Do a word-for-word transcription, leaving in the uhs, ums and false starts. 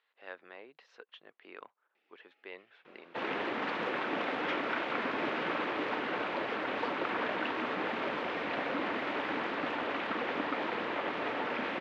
have made such an appeal would have been from the individual.